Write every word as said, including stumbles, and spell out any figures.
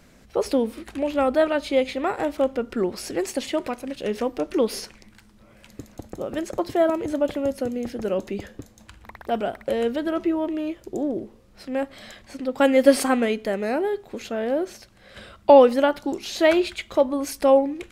Po prostu można odebrać je, jak się ma M V P plus, więc też się opłaca mieć M V P plus. No, więc otwieram i zobaczymy, co mi wydropi. Dobra, yy, wydropiło mi... Uuu, w sumie są dokładnie te same itemy, ale kusza jest. O, i w dodatku sześć cobblestone